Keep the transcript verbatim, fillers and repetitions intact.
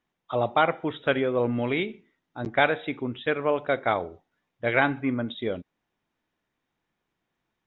A la part posterior del molí encara s'hi conserva el cacau, de grans dimensions.